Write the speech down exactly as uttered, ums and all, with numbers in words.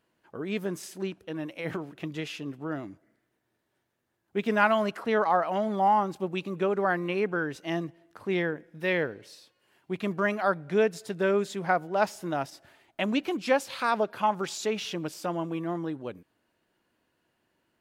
or even sleep in an air-conditioned room. We can not only clear our own lawns, but we can go to our neighbors and clear theirs. We can bring our goods to those who have less than us, and we can just have a conversation with someone we normally wouldn't.